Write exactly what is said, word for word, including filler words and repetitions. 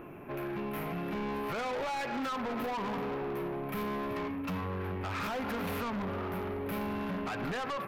Felt like number one, a height of summer I'd never